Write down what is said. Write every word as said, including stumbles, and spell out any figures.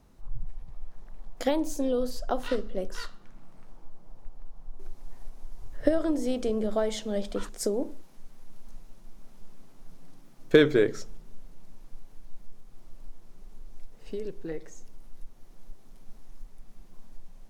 Grenzenlos auf Füllplex. Hören Sie den Geräuschen richtig zu? Füllplex. Vielplex.